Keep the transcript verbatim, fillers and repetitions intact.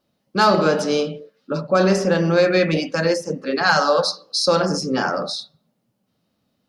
Naoguchi, los cuales eran nueve militares entrenados, son asesinados.